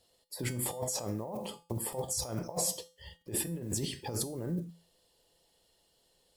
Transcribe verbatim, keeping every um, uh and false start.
Zwischen Pforzheim Nord und Pforzheim Ost befinden sich Personen-